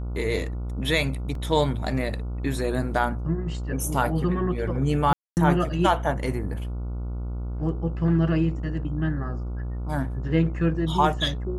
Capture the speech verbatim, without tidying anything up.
e, renk, bir ton hani üzerinden Tamam işte nasıl o, o takip zaman o, ediliyor? to- Mimari tonları takip ayırt zaten edilir. o, o tonları ayırt edebilmen lazım. Hani Ha. renk körde değil Harç sanki.